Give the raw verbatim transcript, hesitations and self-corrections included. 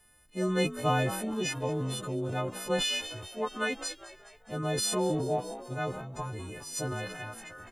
You may cry foolish bones go without flesh for a fortnight, and my soul walk without a body a fortnight after.